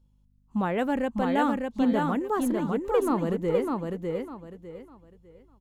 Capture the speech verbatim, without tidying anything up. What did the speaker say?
மழை வர்றப்பெல்லாம் இந்த மண் வாசனை எப்படிமா வருது வருது வருது